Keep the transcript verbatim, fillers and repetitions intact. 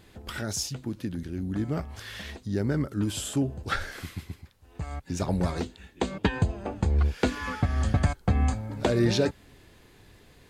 principauté de Gréoux-les-Bains, il y a même le sceau, les armoiries. Allez, Jacques.